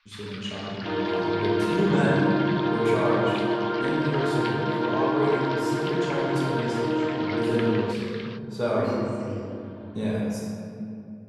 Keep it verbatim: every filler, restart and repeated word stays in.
Student child, the two men were charged in New York City for operating a secret Chinese police station within New York City. So, Crazy. yeah, it's